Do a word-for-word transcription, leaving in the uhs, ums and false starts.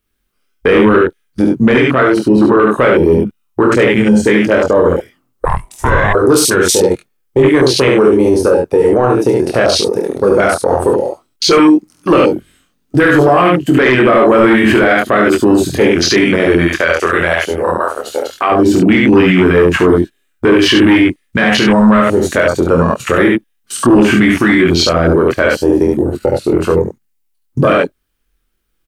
They were, many private schools that were accredited were taking the state test already. For our listeners' sake, maybe you can explain what it means that they wanted to take the test so they could play basketball and football. So, look, there's a lot of debate about whether you should ask private schools to take a state-mandated test or a national norm reference test. Obviously, we believe at EdChoice that it should be national norm reference test at the most, right? Schools should be free to decide what test they think works best for their children. But